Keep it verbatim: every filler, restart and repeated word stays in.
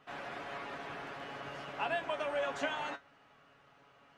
And in with a real chance.